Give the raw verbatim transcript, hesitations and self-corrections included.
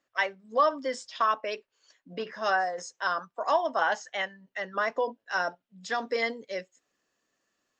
I love this topic because um, for all of us, and and Michael, uh, jump in if